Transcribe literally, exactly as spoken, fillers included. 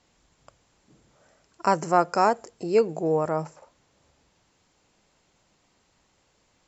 адвокат егоров